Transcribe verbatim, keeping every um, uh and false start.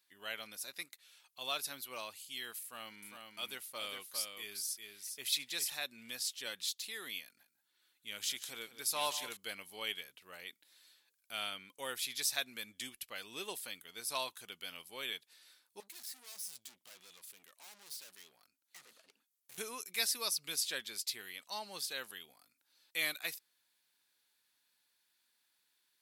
you're right on this. I think a lot of times what I'll hear from, from other, folks other folks is, is if she just if, hadn't misjudged Tyrion, you know, she could have. This all should have been avoided, right? Um, or if she just hadn't been duped by Littlefinger, this all could have been avoided. Well, guess who else is duped by Littlefinger? Almost everyone. Everybody. Who? Guess who else misjudges Tyrion? Almost everyone. And I. Th-